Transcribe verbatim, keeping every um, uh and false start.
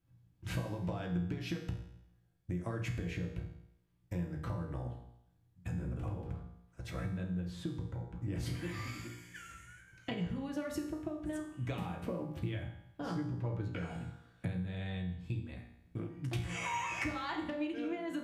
followed by the bishop, the archbishop, and the cardinal, and then the pope. That's right. And then the super pope. Yes. And who is our super pope now? God. Pope. Yeah. Oh. Super pope is God. And then He-Man. God? I mean, He-Man is a